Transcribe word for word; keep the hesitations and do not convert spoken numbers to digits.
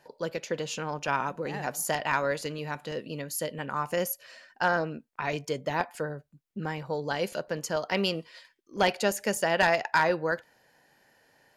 like a traditional job where yeah. you have set hours and you have to, you know, sit in an office. Um, I did that for my whole life up until, I mean, like Jessica said, I, I worked